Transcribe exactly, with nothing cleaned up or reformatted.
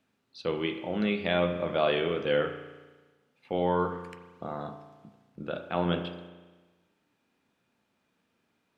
So we only have a value there for uh, the element